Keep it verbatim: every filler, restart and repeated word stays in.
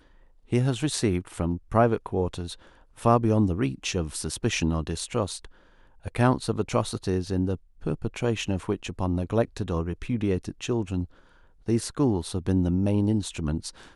he has received from private quarters, far beyond the reach of suspicion or distrust, accounts of atrocities in the perpetration of which upon neglected or repudiated children these schools have been the main instruments